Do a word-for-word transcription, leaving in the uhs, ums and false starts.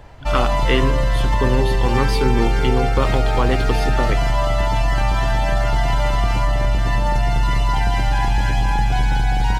A N se prononce en un seul mot et non pas en trois lettres séparées.